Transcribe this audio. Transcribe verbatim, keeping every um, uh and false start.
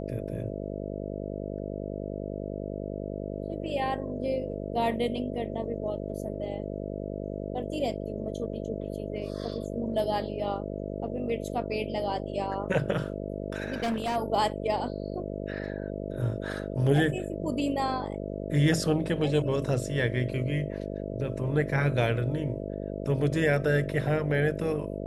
कहते हैं। मुझे भी यार, मुझे गार्डनिंग करना भी बहुत पसंद है, करती रहती हूँ मैं छोटी छोटी चीजें। कभी फूल लगा लिया, कभी मिर्च का पेड़ लगा दिया, कभी धनिया उगा दिया। मुझे ऐसी ऐसी पुदीना, ये सुन के मुझे ऐसी बहुत ऐसी हंसी आ गई, क्योंकि जब तुमने कहा गार्डनिंग तो मुझे याद आया कि हाँ, मैंने तो